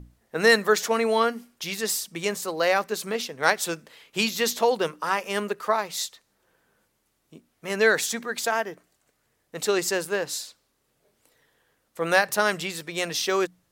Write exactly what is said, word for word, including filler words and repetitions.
And then verse twenty-one, Jesus begins to lay out this mission, right? So he's just told him, I am the Christ. Man, they're super excited until he says this. From that time, Jesus began to show his